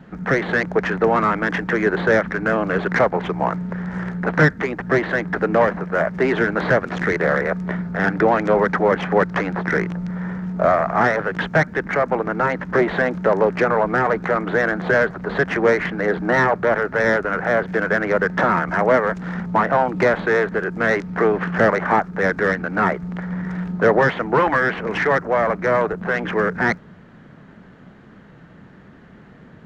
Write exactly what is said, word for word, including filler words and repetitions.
precinct, which is the one I mentioned to you this afternoon, is a troublesome one. The thirteenth precinct to the north of that. These are in the seventh Street area and going over towards fourteenth Street. Uh, I have expected trouble in the ninth precinct, although General O'Malley comes in and says that the situation is now better there than it has been at any other time. However, my own guess is that it may prove fairly hot there during the night. There were some rumors a short while ago that things were act